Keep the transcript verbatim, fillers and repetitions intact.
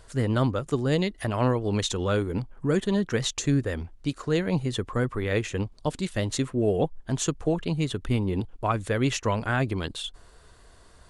For their number, the learned and Honourable Mister Logan wrote an address to them, declaring his appropriation of defensive war and supporting his opinion by very strong arguments.